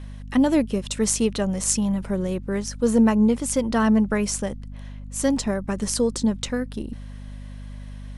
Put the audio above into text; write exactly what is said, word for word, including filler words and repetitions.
Another gift received on the scene of her labors was the magnificent diamond bracelet sent her by the Sultan of Turkey.